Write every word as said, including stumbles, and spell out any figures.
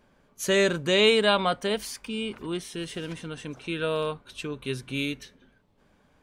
Cerdeira Matewski, łysy siedemdziesiąt osiem kilo, kciuk jest git.